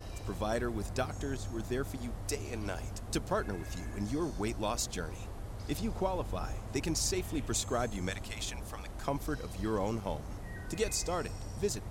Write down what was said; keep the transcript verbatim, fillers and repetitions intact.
Provider with doctors who are there for you day and night to partner with you in your weight loss journey. If you qualify, they can safely prescribe you medication from the comfort of your own home. To get started, visit